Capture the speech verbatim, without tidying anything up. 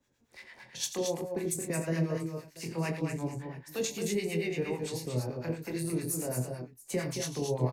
что, в принципе, отдает психологизму. С точки зрения Вебера общество характеризуется тем, что